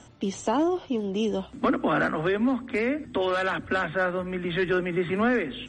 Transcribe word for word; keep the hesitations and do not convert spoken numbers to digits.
pisados y hundidos. Bueno, pues ahora nos vemos que todas las plazas dos mil dieciocho dos mil diecinueve